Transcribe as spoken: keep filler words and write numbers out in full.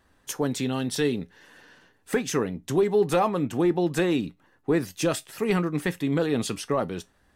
twenty nineteen. Featuring Dweebledum and Dweebledee. With just three hundred fifty million subscribers,